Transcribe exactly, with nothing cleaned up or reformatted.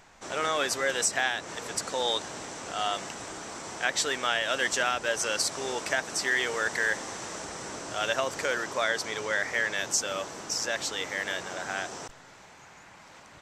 I don't always wear this hat if it's cold. Um, actually, my other job as a school cafeteria worker, uh, the health code requires me to wear a hairnet, so this is actually a hairnet, not a hat.